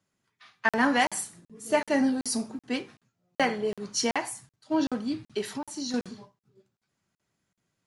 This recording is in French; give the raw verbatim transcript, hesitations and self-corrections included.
À l'inverse, certaines rues sont coupées, telles les rues Thiers, Tronjolly et Francis-Joly.